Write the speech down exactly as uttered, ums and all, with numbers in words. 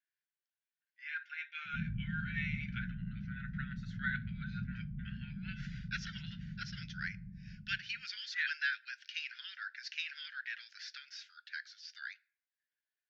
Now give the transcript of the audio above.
Yeah, played by R A I don't know if I'm gonna pronounce this right. Apologies, Mahaloff. That's Mahaloff. That sounds right. But he was also yeah. in that with Kane Hodder, because Kane Hodder did all the stunts for Texas three.